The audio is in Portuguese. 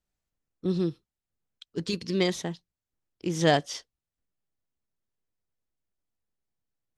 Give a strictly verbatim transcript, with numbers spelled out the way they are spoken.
Uhum. O tipo de mensagem. Exato.